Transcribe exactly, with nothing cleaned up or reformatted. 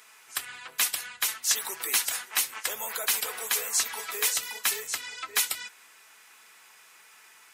Chikupe, Emon Kabiro Kuben, Chikupe, Chikupe, Chikupe.